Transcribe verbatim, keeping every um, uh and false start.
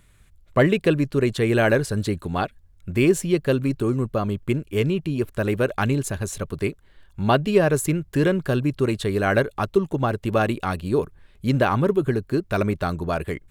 பள்ளிக்கல்வித்துறை செயலாளர் சஞ்சய் குமார், தேசிய கல்வி தொழில்நுட்ப அமைப்பின் என் இ டி எஃப் தலைவர் அனில் சஹஸ்ரபுதே, மத்திய அரசின் திறன் கல்வித்துறை செயலாளர் அதுல்குமார் திவாரி ஆகியோர் இந்த அமர்வுகளுக்கு தலைமை தாங்குவார்கள்.